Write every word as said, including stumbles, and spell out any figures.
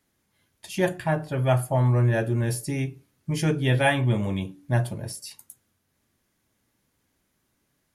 تو که قدر وفام رو ندونستی میشد یه رنگ بمونی، نتونستی.